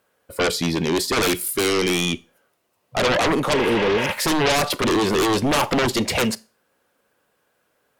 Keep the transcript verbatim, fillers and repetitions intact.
first season, it was still a fairly, I don't, I wouldn't call it a relaxing watch, but it was, it was not the most intense